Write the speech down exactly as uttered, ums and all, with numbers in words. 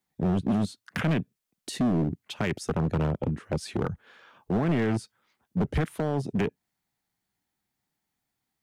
And there's, there's kind of two types that I'm going to address here. One is the pitfalls that